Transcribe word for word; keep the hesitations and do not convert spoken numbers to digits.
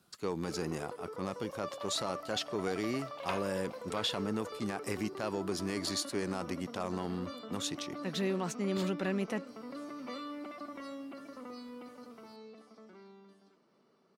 obmedzenia. Ako napríklad, to sa ťažko verí, ale vaša menovkyňa Evita vôbec neexistuje na digitálnom nosiči. Takže ju vlastne nemôžu premietať?